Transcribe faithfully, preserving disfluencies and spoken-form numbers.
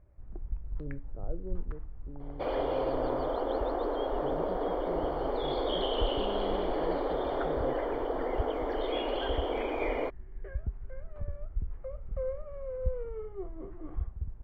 In Stralsund müssten